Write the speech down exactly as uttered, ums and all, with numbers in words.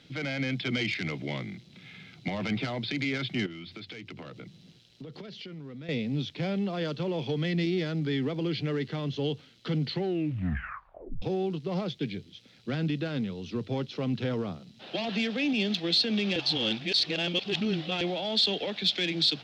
Even an intimation of one. Marvin Kalb, C B S News, the State Department. The question remains, can Ayatollah Khomeini and the Revolutionary Council control, hold the hostages? Randy Daniels reports from Tehran. While the Iranians were sending Azun, they were also orchestrating support.